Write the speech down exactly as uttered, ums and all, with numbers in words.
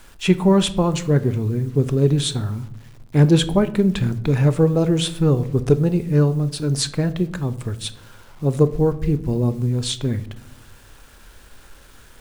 She corresponds regularly with Lady Sarah, and is quite content to have her letters filled with the many ailments and scanty comforts of the poor people on the estate.